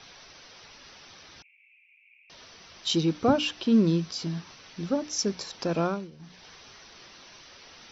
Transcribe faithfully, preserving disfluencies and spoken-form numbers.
черепашки ниндзя двадцать вторая